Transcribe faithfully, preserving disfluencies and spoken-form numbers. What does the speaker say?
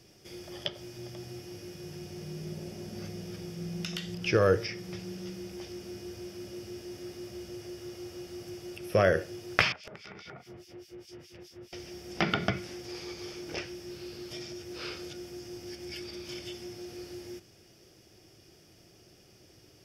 Charge. Fire.